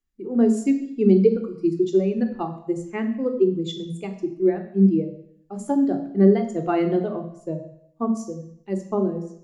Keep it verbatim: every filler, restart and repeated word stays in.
the almost superhuman difficulties which lay in the path of this handful of Englishmen scattered throughout India are summed up in a letter by another officer, Hodson, as follows.